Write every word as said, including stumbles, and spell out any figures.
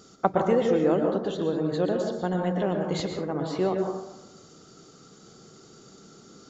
A partir de juliol, totes dues emissores van emetre la mateixa programació